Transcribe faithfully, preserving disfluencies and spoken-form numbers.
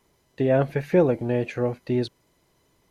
The amphiphilic nature of these